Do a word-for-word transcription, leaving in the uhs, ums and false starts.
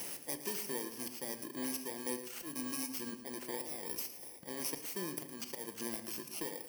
At this rate, he said, it will make thirty leads in twenty-four hours, and was soon come inside of the opposite course.